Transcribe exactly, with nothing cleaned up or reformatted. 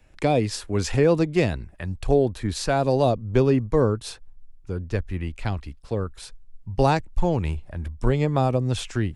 Geis was hailed again and told to saddle up Billy Burt's, the deputy county clerk's, black pony and bring him out on the street.